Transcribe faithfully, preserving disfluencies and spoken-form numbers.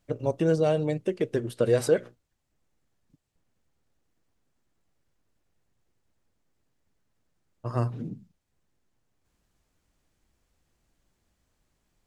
¿No tienes nada en mente que te gustaría hacer? Ajá.